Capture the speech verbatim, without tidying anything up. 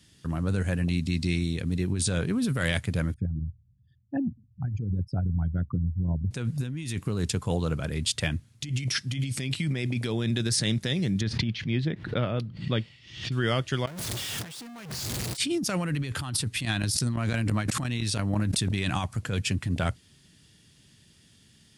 My mother had an E D D. I mean, it was a, it was a very academic family. And I enjoyed that side of my background as well. But the, the music really took hold at about age ten. Did you did you think you maybe go into the same thing and just teach music uh, like throughout your life? Actually, in my teens, I wanted to be a concert pianist. And then when I got into my twenties, I wanted to be an opera coach and conductor.